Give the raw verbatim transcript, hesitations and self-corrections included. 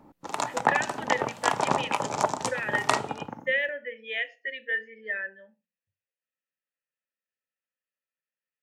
Fu capo del Dipartimento Culturale del Ministero degli Esteri brasiliano.